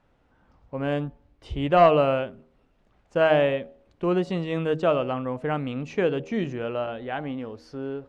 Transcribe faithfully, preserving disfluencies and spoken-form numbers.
我们提到了在多德信经的教导当中，非常明确地拒绝了亚米纽斯